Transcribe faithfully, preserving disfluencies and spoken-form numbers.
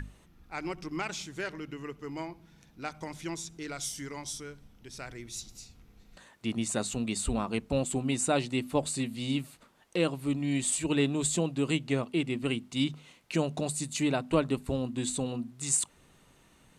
à notre marche vers le développement, la confiance et l'assurance de sa réussite. Denis Sassou Nguesso, en réponse au message des forces vives, est revenu sur les notions de rigueur et de vérité qui ont constitué la toile de fond de son discours.